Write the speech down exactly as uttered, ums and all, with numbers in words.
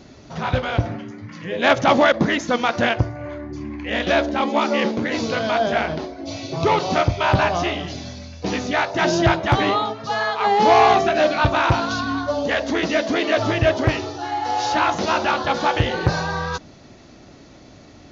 Élève ta voix et prie ce matin. Élève ta voix et prie ce matin. Toute maladie qui s'est attachée à ta vie à cause des ravages, détruis, détruis, détruis, détruis. Chasse-la dans ta famille.